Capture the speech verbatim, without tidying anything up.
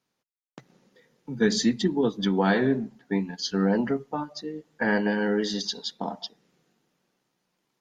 The city was divided between a surrender party and a resistance party.